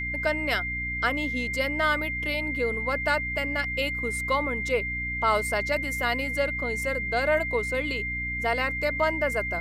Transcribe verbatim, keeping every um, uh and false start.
कन्या आनी ही जेन्ना आमी ट्रेन घेवन वतात तेन्ना एक हुस्को म्हणचे पावसाच्या दिसांनी जर खंयसर दरड कोसळ्ळी जाल्यार तें बंद जाता.